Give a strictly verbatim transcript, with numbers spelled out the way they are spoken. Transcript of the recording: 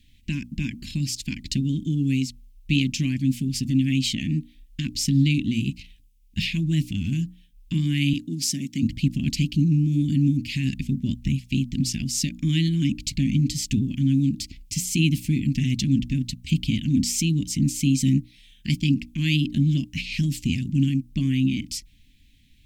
that, that cost factor will always be a driving force of innovation. Absolutely. However, I also think people are taking more and more care over what they feed themselves. So I like to go into store and I want to see the fruit and veg. I want to be able to pick it. I want to see what's in season. I think I eat a lot healthier when I'm buying it